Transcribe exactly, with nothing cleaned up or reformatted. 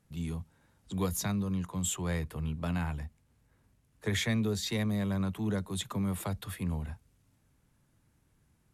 Dio, sguazzando nel consueto, nel banale, crescendo assieme alla natura così come ho fatto finora.